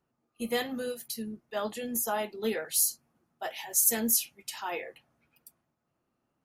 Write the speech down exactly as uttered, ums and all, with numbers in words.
He then moved to Belgian side Lierse, but has since retired.